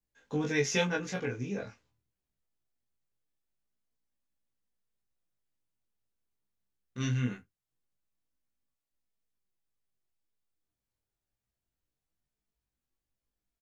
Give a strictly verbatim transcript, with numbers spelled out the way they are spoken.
Como te decía, una lucha perdida. Ujú.